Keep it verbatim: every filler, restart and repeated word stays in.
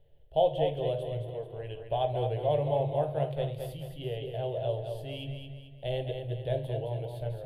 Paul J. Gillespie Incorporated, Bob Novik Automall, Mark Ronchetti C P A L L C, and the Dental Wellness Center